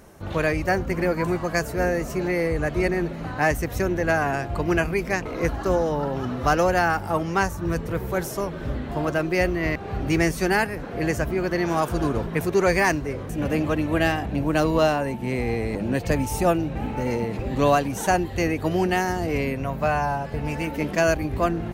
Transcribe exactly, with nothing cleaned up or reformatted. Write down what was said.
Por habitante creo que muy pocas ciudades de Chile la tienen, a excepción de las comunas ricas. Esto valora aún más nuestro esfuerzo, como también eh, dimensionar el desafío que tenemos a futuro. El futuro es grande, no tengo ninguna, ninguna duda de que nuestra visión de globalizante de comuna eh, nos va a permitir que en cada rincón